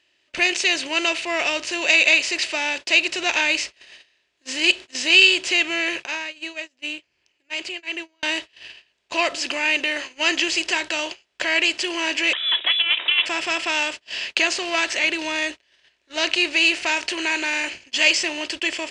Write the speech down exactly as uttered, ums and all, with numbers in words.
Princess one oh four oh two eight eight six five. Take it to the ice. Z Z Tibber I U S D. nineteen ninety-one. Corpse Grinder. One Juicy Taco. Curdy two hundred. five five five. Castle Rocks eighty-one. Lucky V five two nine nine. Jason one two three four.